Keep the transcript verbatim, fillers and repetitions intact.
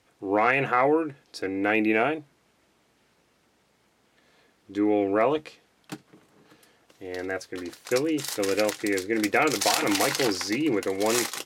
Ryan Howard to ninety-nine. Dual relic. And that's going to be Philly. Philadelphia is going to be down at the bottom. Michael Z with a one